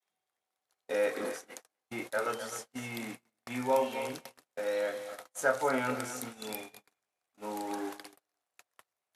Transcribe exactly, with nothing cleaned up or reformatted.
é, eu sei que ela disse que viu alguém é, se apoiando assim no,